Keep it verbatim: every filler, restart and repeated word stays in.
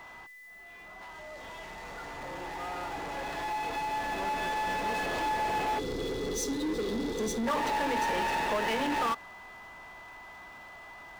Speeding is not permitted on any bar.